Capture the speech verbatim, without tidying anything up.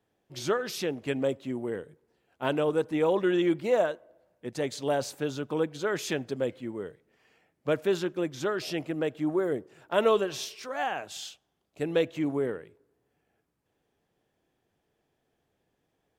Exertion can make you weary. I know that the older you get, it takes less physical exertion to make you weary. But physical exertion can make you weary. I know that stress can make you weary.